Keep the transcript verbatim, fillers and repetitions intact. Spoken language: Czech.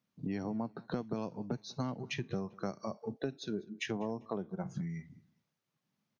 Jeho matka byla obecná učitelka a otec vyučoval kaligrafii.